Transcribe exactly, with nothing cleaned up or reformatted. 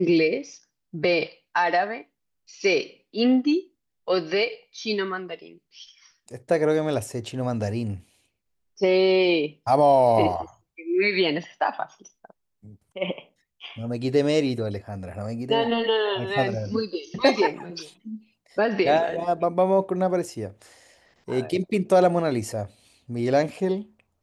Inglés, B, árabe, C, hindi o D, chino mandarín. Esta creo que me la sé, chino mandarín. Sí, sí, sí, ¡Vamos! sí, muy bien, eso está fácil. Está fácil. No me quite mérito, Alejandra, no me quite No, mérito. no, no, no, Alejandra. no, muy bien, muy bien, muy bien. Vas bien, Ya, vas ya, va- bien. vamos con una parecida. Eh, Ah, ¿quién pintó a la Mona Lisa? ¿Miguel Ángel?